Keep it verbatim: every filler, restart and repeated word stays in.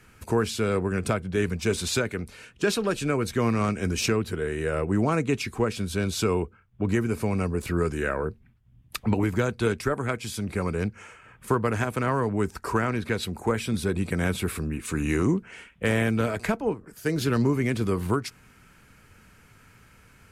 Of course, uh, we're going to talk to Dave in just a second. Just to let you know what's going on in the show today, uh, we want to get your questions in, so we'll give you the phone number throughout the hour. But we've got uh, Trevor Hutchison coming in for about a half an hour with Crown. He's got some questions that he can answer for me, for you, and uh, a couple of things that are moving into the virtual